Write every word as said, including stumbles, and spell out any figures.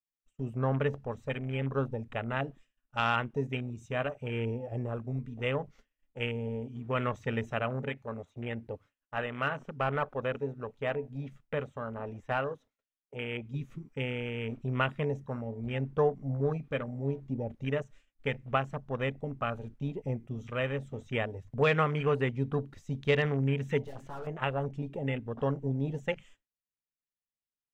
sus nombres por ser miembros del canal a, antes de iniciar eh, en algún video eh, y bueno, se les hará un reconocimiento. Además van a poder desbloquear GIF personalizados, eh, GIF, eh, imágenes con movimiento muy pero muy divertidas que vas a poder compartir en tus redes sociales. Bueno, amigos de YouTube, si quieren unirse, ya saben, hagan clic en el botón unirse.